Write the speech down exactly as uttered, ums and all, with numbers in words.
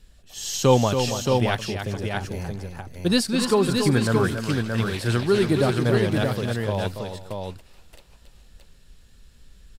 so much, so, much, so the actual much, things, the actual things that happen. But this this, this goes with human memory. Human memory. There's a really good documentary on Netflix called.